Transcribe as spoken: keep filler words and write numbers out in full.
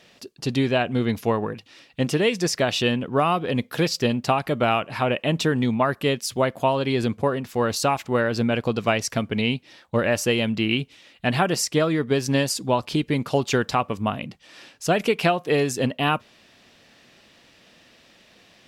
t- to do that moving forward. In today's discussion, Rob and Kristen talk about how to enter new markets, why quality is important for a software as a medical device company, or S A M D, and how to scale your business while keeping culture top of mind. Sidekick Health is an app